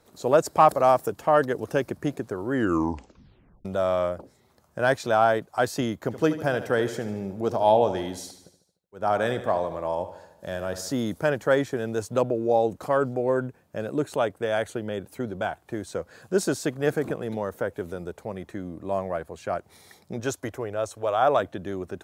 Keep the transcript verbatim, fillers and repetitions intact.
So let's pop it off the target. We'll take a peek at the rear. And, uh, and actually, I, I see complete penetration with all of these without any problem at all. And I see penetration in this double-walled cardboard, and it looks like they actually made it through the back too. So this is significantly more effective than the twenty-two long rifle shot. And just between us, what I like to do with the